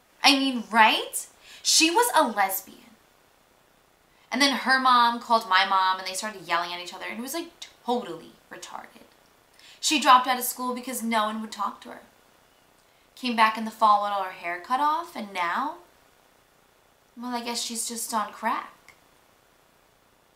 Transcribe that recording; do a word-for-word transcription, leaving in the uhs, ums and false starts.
I mean, right? She was a lesbian. And then her mom called my mom and they started yelling at each other and it was like totally retarded. She dropped out of school because no one would talk to her. Came back in the fall with all her hair cut off and now, well, I guess she's just on crack.